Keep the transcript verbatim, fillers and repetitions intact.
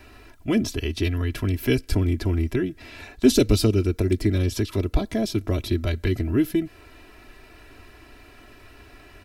Wednesday, January twenty-fifth, twenty twenty-three. This episode of the thirty-two ninety-six Weather Podcast is brought to you by Bacon Roofing.